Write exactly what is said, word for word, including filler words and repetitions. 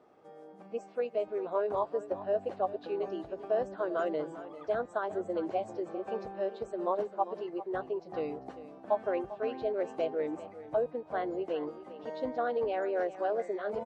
This three-bedroom home offers the perfect opportunity for first homeowners, downsizers and investors looking to purchase a modern property with nothing to do. Offering three generous bedrooms, open-plan living, kitchen dining area as well as an under